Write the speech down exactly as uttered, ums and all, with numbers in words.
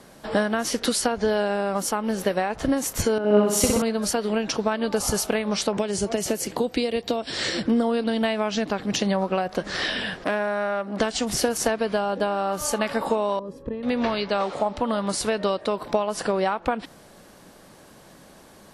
Nas je tu sad osamnaest devetnaest, sigurno idemo sad u Vrnjačku banju da se spremimo što bolje za taj svetski kup, jer je to ujedno i najvažnije takmičenje ovog leta. Daćemo sve od sebe da, da se nekako spremimo i da ukomponujemo sve do tog polaska u Japan.